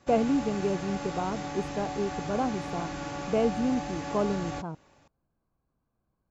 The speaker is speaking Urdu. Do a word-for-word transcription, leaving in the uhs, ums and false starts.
پہلی جنگ عظیم کے بعد اس کا ایک بڑا حصہ بیلجیم کی کالونی تھا۔